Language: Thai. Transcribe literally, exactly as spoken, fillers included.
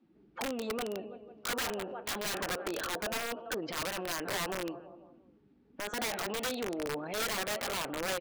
พรุ่งนี้มันก็วันทำงานปกติเขาก็ต้องตื่นเช้าไปทำงานเพราะมึงนักแสดงเขาไม่ได้อยู่ให้เราได้ตลอดนะเว้ย